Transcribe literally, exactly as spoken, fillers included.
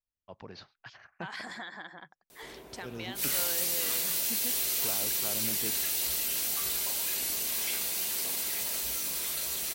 Ah, por eso. Pero sí, Chambeando desde... claro, claramente